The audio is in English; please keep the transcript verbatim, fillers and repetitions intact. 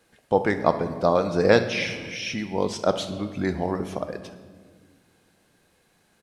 bobbing up and down the edge. She was absolutely horrified.